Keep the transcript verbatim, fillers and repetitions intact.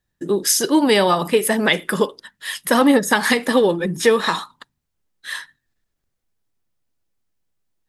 物食物没有完，我可以再买过，只要没有伤害到我们就好。